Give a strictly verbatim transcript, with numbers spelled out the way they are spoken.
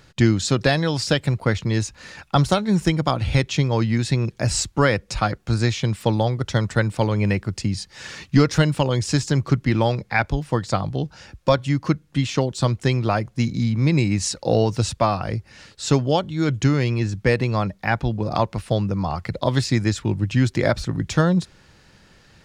do. So Daniel's second question is, I'm starting to think about hedging or using a spread type position for longer term trend following in equities. Your trend following system could be long Apple, for example, but you could be short something like the E-minis or the S P Y. So what you're doing is betting on Apple will outperform the market. Obviously, this will reduce the absolute returns.